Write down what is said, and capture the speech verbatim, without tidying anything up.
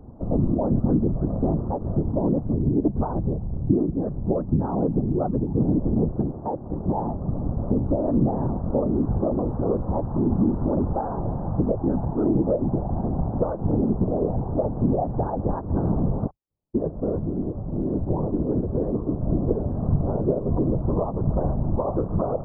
one hundred percent extra bonus when you deposit. Use your sports knowledge and love of the game to make some extra cash. Shazam now, or use promo code S U V twenty-five to get your free wager. Start winning today at bet T S I dot com. Yes, sir, you, you just want to be in the thing. I got looking at Robert Kraft. Robert Kraft.